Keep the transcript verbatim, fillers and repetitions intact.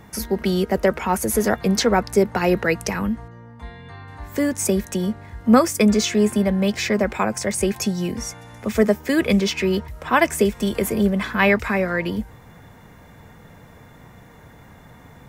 will be that their processes are interrupted by a breakdown. Food safety. Most industries need to make sure their products are safe to use, but for the food industry, product safety is an even higher priority.